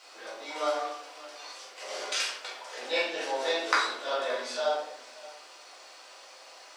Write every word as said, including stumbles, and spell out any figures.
operativa. En este momento se está realizando